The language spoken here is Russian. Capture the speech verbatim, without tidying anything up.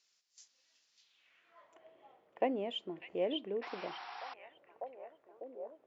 конечно я люблю тебя